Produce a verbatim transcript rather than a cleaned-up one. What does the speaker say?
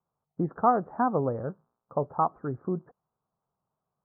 These cards have a layer called top three food pairs.